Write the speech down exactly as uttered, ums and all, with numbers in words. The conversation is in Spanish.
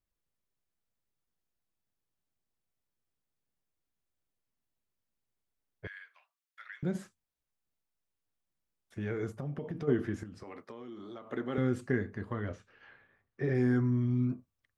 ¿Entiendes? Sí, está un poquito difícil, sobre todo la primera vez que, que juegas. Em,